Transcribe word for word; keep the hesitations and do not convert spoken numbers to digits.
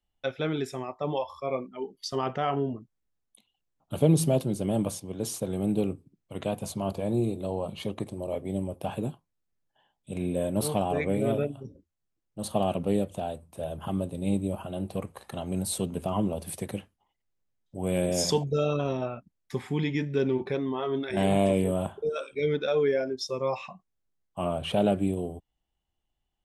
الافلام اللي سمعتها مؤخرا او سمعتها عموما. انا فيلم سمعته من زمان بس لسه اليومين دول رجعت اسمعه تاني، اللي هو شركة المرعبين المتحدة. النسخة اوف، ده إيه العربية. الجمدان ده؟ النسخة العربية بتاعت محمد هنيدي وحنان ترك كانوا عاملين الصوت بتاعهم لو تفتكر. و الصوت ده طفولي جدا، وكان معاه من ايام الطفوله. ايوه. جامد قوي يعني بصراحه. اه شلبي